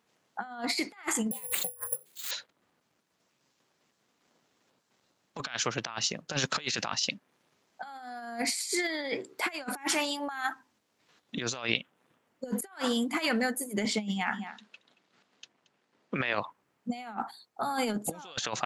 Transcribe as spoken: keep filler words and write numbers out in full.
呃，是大型大厦。不敢说是大型，但是可以是大型。呃，是它有发声音吗？有噪音。有噪音，它有没有自己的声音啊？没有。没有。嗯、呃，有噪音。工作的时候发